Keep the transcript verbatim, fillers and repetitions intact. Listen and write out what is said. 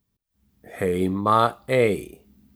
Heima ei.